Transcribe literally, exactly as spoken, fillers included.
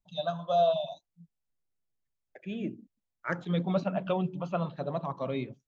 يا لهوي بقى. اكيد. عكس ما يكون مثلا اكونت مثلا خدمات عقاريه.